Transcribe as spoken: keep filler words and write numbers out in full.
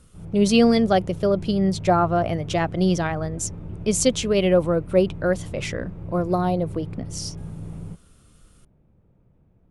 New Zealand, like the Philippines, Java, and the Japanese islands, is situated over a great earth fissure, or line of weakness.